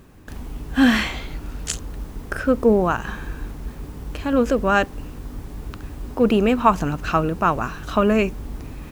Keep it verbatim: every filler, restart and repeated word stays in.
คือกูอะแค่รู้สึกว่ากูดีไม่พอสำหรับเขาหรือเปล่าวะเขาเลย